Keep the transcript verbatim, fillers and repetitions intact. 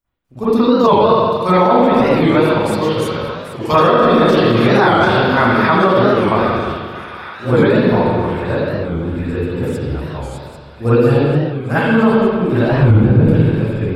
وكنت ضد بعض، كان عمري تقريبا خمستاشر سنة، وقررت إني أشتغل رجالة عشان أعمل حملة ضد المرض. وبدأت بعض الرجالات من بداية تفكيرنا الخاص، والآن نحن نقول إلى أهم